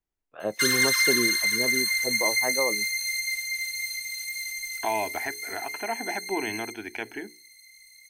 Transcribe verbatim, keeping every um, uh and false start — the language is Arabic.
آه، في ممثل اجنبي بتحبه او حاجه ولا؟ اه، بحب اكتر واحد بحبه ليوناردو دي كابريو.